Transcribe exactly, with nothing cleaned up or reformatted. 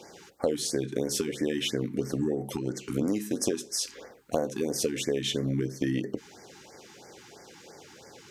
hosted in association with the Royal College of Anaesthetists and in association with the